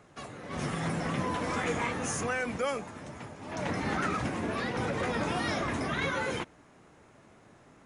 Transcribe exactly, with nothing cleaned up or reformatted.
Slam dunk.